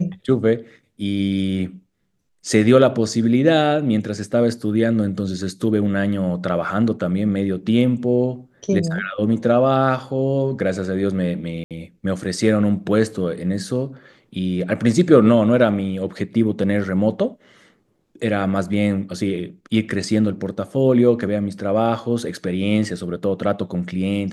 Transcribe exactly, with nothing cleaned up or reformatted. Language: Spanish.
enchufe y se dio la posibilidad mientras estaba estudiando, entonces estuve un año trabajando también medio tiempo, Qué les bien. agradó mi trabajo, gracias a Dios me, me, me ofrecieron un puesto en eso y al principio no, no era mi objetivo tener remoto, era más bien así, ir creciendo el portafolio, que vean mis trabajos, experiencias, sobre todo trato con clientes